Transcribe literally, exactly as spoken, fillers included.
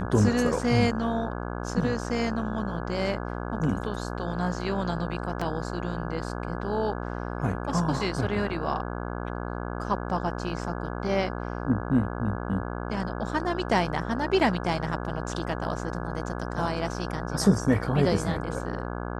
ツル製の、ツル製のもので、まあ、ポトスと同じような伸び方をするんですけど、はい、まあ、少しそれよりは葉っぱが小さくて、で、あのお花みたいな、花びらみたいな葉っぱのつき方をするので、ちょっと可愛らしい感じな緑なんです。